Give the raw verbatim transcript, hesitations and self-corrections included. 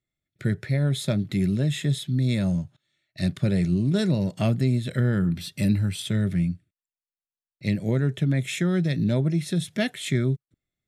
prepare some delicious meal and put a little of these herbs in her serving. In order to make sure that nobody suspects you,